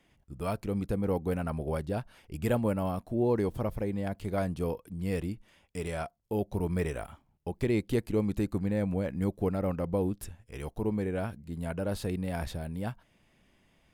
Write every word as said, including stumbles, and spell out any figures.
Thutha wa kilomita mĩrongo ĩna na mũgwanja, ingĩra mwena waku ũrĩo barabara-inĩ ya Kĩganjo Nyeri ĩrĩa ũkũrũmĩrĩra. Ũkĩrĩkia kilomita ikũmi na ĩmwe nĩ ũkuona roundabout ĩrĩa ũkũrũmĩrĩra nginya ndaraca-inĩ ya Chania.